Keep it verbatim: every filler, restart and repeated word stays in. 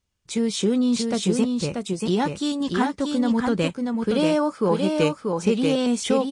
中就任したジュゼッペ・ディアキーニ監督の下でプレーオフを経てセリエ A 昇